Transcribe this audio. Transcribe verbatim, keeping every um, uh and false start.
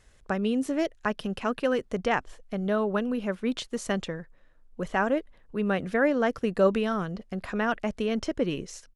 By means of it, I can calculate the depth and know when we have reached the center. Without it, we might very likely go beyond and come out at the antipodes.